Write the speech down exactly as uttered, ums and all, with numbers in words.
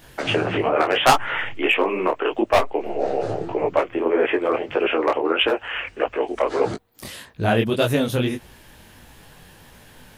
encima de la mesa, y eso nos preocupa como, como partido que defiende los intereses de los ourenses, nos preocupa. La Diputación solicita